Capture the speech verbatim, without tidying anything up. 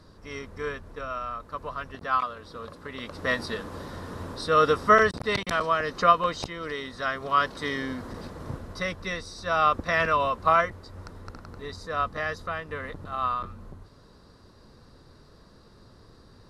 a good uh, couple hundred dollars, so it's pretty expensive. So the first thing I want to troubleshoot is I want to take this uh, panel apart, this uh, Pathfinder um,